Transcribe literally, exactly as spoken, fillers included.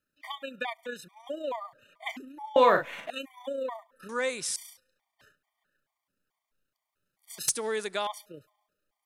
coming back. There's more and more and more grace. The story of the gospel.